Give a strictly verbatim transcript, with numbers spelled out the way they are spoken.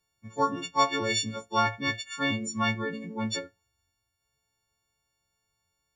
Important population of black-necked cranes migrating in winter.